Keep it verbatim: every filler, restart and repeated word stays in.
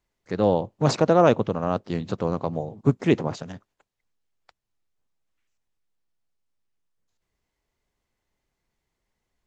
けど、まあ仕方がないことだなっていうふうにちょっとなんかもう、吹っ切れてましたね。